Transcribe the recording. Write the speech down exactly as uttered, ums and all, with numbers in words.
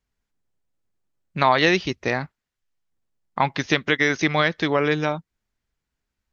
No, ya dijiste, ¿ah? Aunque siempre que decimos esto, igual es la...